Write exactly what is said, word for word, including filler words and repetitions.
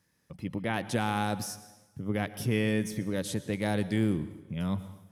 But people got jobs, people got kids, people got shit they got to do, you know?